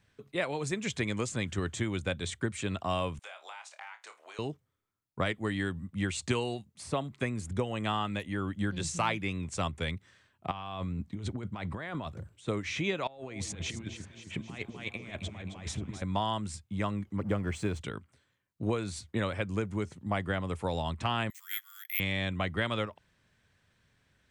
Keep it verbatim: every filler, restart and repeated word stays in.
Yeah, what was interesting in listening to her, too, was that description of that last act of will, right, where you're you're still, something's going on that you're you're mm-hmm. deciding something. Um, it was with my grandmother. So she had always said, she was she, my, my aunt, my, my, my mom's young younger sister, was, you know, had lived with my grandmother for a long time, forever, and my grandmother